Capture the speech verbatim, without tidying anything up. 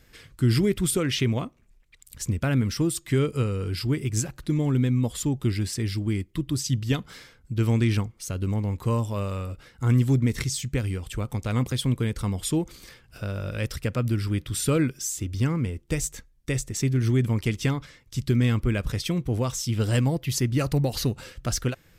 que jouer tout seul chez moi, ce n'est pas la même chose que euh, jouer exactement le même morceau que je sais jouer tout aussi bien devant des gens. Ça demande encore euh, un niveau de maîtrise supérieur, tu vois. Quand tu as l'impression de connaître un morceau, euh, être capable de le jouer tout seul, c'est bien, mais teste. Teste, essaye de le jouer devant quelqu'un qui te met un peu la pression pour voir si vraiment tu sais bien ton morceau. Parce que là,